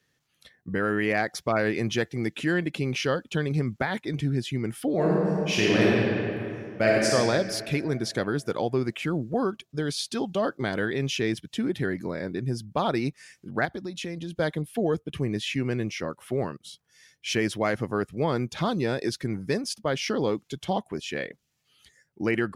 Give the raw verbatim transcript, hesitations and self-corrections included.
Barry reacts by injecting the cure into King Shark, turning him back into his human form, Shaylin. Back at Star Labs, Caitlin discovers that although the cure worked, there is still dark matter in Shay's pituitary gland, and his body rapidly changes back and forth between his human and shark forms. Shay's wife of Earth One, Tanya, is convinced by Sherlock to talk with Shay. Later,